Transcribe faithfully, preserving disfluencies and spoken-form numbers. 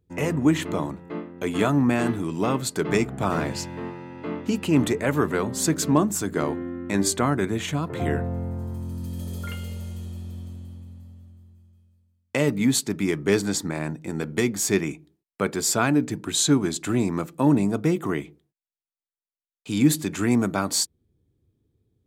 Ed Wishbone, a young man who loves to bake pies. He came to Everville six months ago and started a shop here. Ed used to be a businessman in the big city, but decided to pursue his dream of owning a bakery. He used to dream about